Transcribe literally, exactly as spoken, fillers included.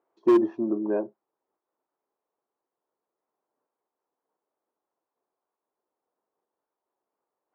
diye düşündüm yani.